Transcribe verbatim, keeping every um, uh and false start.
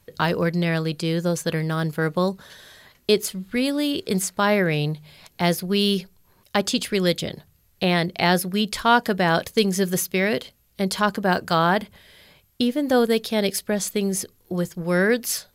I ordinarily do, those that are nonverbal. It's really inspiring as we, I teach religion, and as we talk about things of the Spirit and talk about God, even though they can't express things with words,